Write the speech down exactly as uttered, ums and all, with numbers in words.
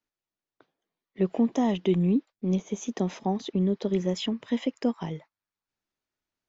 Le comptage de nuit nécessite en France une autorisation préfectorale.